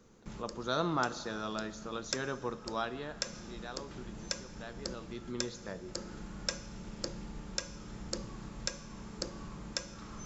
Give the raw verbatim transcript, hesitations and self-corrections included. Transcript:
La posada en marxa de la instal·lació aeroportuària exigirà l'autorització prèvia del dit Ministeri.